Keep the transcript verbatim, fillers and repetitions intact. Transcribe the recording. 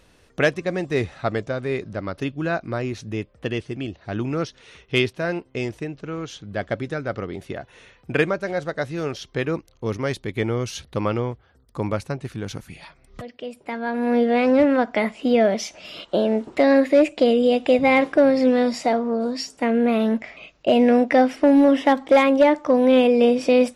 Prácticamente a metade da matrícula, máis de trece mil alumnos están en centros da capital da provincia. Rematan as vacacións, pero os máis pequenos tómano con bastante filosofía. Porque estaba moi ben en vacacións, entonces quería quedar con os meus avós tamén, e nunca fomos á playa con eles.